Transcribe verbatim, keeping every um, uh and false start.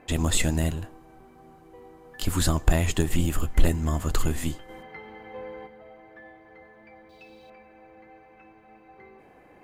émotionnel qui vous empêche de vivre pleinement votre vie.